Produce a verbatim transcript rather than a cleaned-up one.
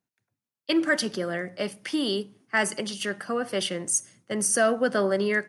In particular, if P has integer coefficients, then so will the linear